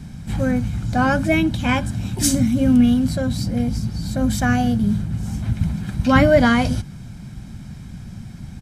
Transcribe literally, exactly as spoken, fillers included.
for dogs and cats in the Humane Society. Why would I?